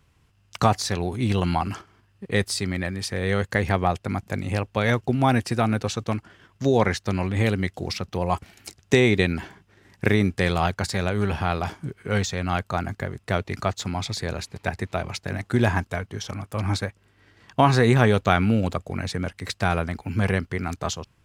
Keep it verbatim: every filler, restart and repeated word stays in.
katseluilman etsiminen, niin se ei ole ehkä ihan välttämättä niin helppoa. Ja kun mainitsit Anne tuossa tuon vuoriston, oli helmikuussa tuolla teiden rinteillä aika siellä ylhäällä öiseen aikaan ja kävi, käytiin katsomassa siellä sitten tähtitaivasta. Ja kyllähän täytyy sanoa, että onhan se, onhan se ihan jotain muuta kuin esimerkiksi täällä niin kuin merenpinnan tasot.